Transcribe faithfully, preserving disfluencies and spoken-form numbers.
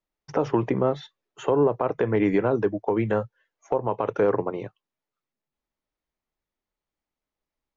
De estas últimas, sólo la parte meridional de Bucovina forma parte de Rumanía.